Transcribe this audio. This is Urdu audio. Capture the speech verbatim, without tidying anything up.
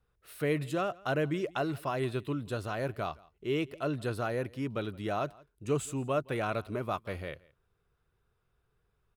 فیڈجا عربی الفايجة الجزائر کا ایک الجزائر کی بلدیات جو صوبہ تیارت میں واقع ہے.